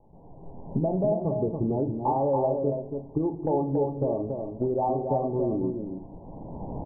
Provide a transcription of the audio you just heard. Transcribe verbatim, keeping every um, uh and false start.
Members of the Senate are elected to four-year terms without term limits.